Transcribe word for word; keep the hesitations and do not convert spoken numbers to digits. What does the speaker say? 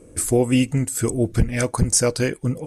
vorwiegend für Open-Air-Konzerte und